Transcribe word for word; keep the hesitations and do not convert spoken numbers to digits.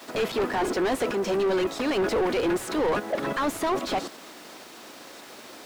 If your customers are continually queuing to order in store, our self-check